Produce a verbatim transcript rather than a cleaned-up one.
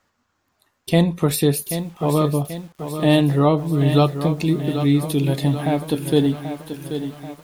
Ken persists, however, and Rob reluctantly agrees to let him have the filly.